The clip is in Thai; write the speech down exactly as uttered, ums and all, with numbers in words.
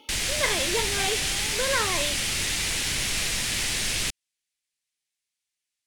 ไหนยังไงเมื่อไหร่